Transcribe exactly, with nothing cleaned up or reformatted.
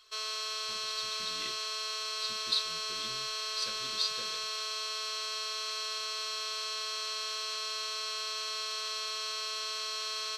en particulier, situé sur une colline, servi de citadelle.